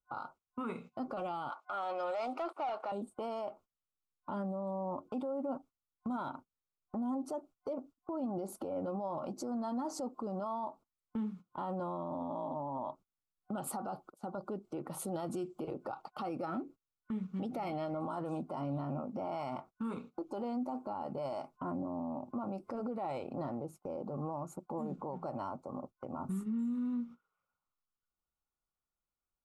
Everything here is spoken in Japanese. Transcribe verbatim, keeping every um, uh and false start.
はい、だからあのレンタカー借りてあのいろいろまあなんちゃってっぽいんですけれども、一応なな色の、うん、あのまあ砂漠砂漠っていうか砂地っていうか海岸、うんうん、みたいなのもあるみたいなので、うん、ちょっとレンタカーであの、まあ、みっかぐらいなんですけれども、そこ行こうかなと思ってます。うん